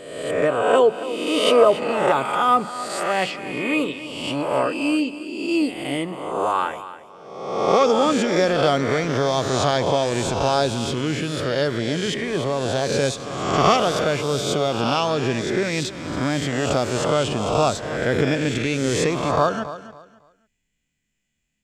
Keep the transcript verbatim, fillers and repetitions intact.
Help, help, com slash me, R E E N Y. For the ones who get it done, Grainger offers high-quality supplies and solutions for every industry, as well as access to product specialists who have the knowledge and experience to answer your toughest questions. Plus, their commitment to being your safety partner